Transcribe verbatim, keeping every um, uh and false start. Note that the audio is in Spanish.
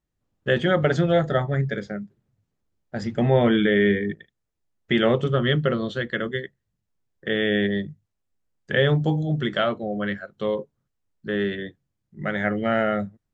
De hecho, me parece uno de los trabajos más interesantes. Así como el de piloto también, pero no sé, creo que eh, es un poco complicado como manejar todo, de manejar una,